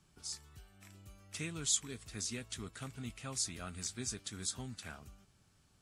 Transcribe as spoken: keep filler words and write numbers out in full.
Taylor Swift has yet to accompany Kelce on his visit to his hometown.